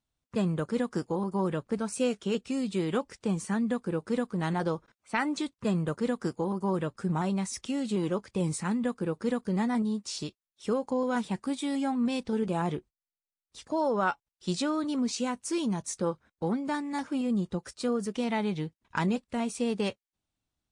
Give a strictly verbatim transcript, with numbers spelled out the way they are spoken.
てんろくろくごごろく 度整形 きゅうじゅうろくてんさんろくろくろくなな 度 さんじゅってんろくろくごごろく きゅうじゅうろくてんさんろくろくろくなな に位置し、標高はひゃくじゅうよんメートルである。気候は非常に蒸し暑い夏と温暖な冬に特徴づけられる亜熱帯性で、